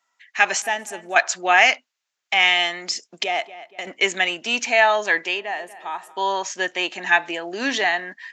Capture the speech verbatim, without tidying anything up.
have a sense of what's what and get as many details or data as possible so that they can have the illusion